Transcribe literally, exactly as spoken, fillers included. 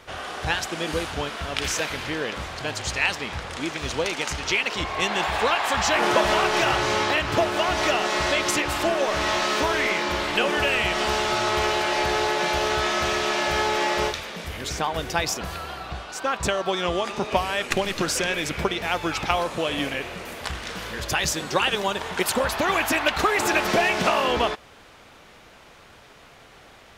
Past the midway point of the second period. Spencer Stastny weaving his way against Janicki in the front for Jake Pivonka, and Pivonka makes it four three Notre Dame. Here's Colin Tyson. It's not terrible, you know, one for five, twenty percent is a pretty average power play unit. Here's Tyson driving one, it scores through, it's in the crease, and it's banged home.